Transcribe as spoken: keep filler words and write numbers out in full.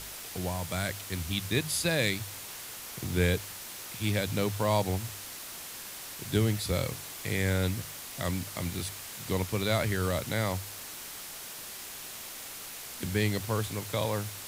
a while back, and he did say that he had no problem doing so. And I'm I'm just going to put it out here right now. And being a person of color,